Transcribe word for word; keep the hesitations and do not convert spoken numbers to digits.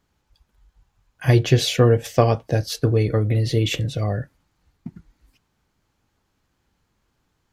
I just sort of thought that's the way organizations are.